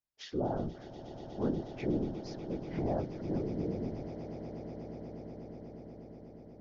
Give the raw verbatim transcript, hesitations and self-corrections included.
Love with dreams.